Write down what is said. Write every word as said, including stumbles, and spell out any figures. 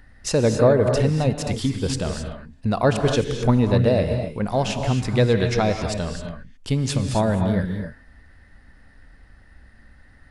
set a guard of ten knights to keep the stone, and the archbishop appointed a day when all should come together to try at the stone, kings from far and near.